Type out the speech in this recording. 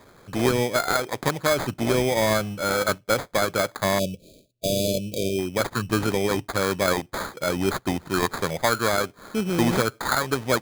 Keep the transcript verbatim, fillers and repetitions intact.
deal. I, I came across a deal on uh, at Best Buy dot com on a Western Digital eight terabyte uh, U S B three external hard drive. Mm-hmm. These are kind of like